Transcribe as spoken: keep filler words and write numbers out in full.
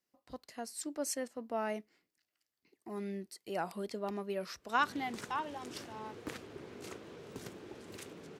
Podcast Supercell vorbei. Und ja, heute war mal wieder Sprachenlernen, Fabel am Start.